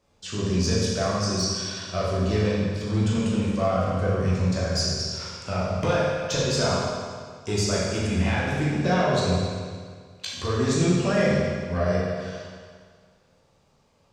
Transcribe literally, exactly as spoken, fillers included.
Will the exempt balances uh, forgiven through twenty twenty-five from federal income taxes. Uh, but check this out. It's like if you had the fifty thousand per this new plan, right?